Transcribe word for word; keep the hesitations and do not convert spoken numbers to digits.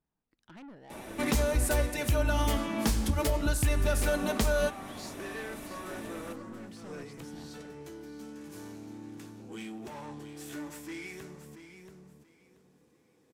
I know that. Ça a été violent, tout le monde le sait, personne ne peut. We walk through fear.